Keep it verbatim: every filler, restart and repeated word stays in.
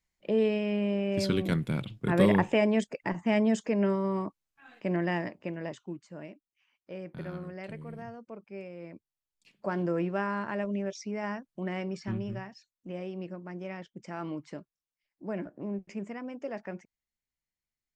¿Qué suele Em, cantar? ¿De a ver, todo? hace años que hace años que no que no la que no la escucho, ¿eh? Eh, Ah, pero la he okey. recordado porque cuando iba a la universidad, una de mis Ujú. amigas de ahí, mi compañera, la escuchaba mucho. Bueno, mm, sinceramente, las canciones